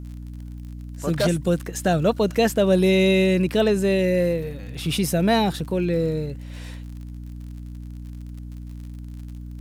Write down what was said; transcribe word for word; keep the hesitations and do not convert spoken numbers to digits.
סוג של פודקאסט, סתם, לא פודקאסט, אבל נקרא לזה שישי שמח, שכל...